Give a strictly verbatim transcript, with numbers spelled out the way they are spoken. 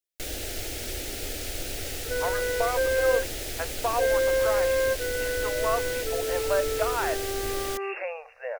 Our responsibility as followers of Christ is to love people and let God change them.